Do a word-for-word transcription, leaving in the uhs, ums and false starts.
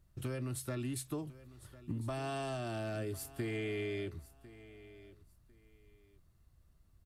todavía no está listo. Va, este...